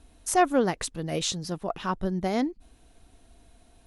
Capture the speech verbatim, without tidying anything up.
Several explanations of what happened then.